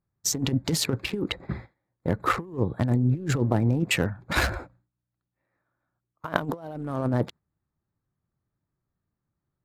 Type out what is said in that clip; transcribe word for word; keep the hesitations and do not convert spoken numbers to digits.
into disrepute. They're cruel and unusual by nature. I'm glad I'm not on that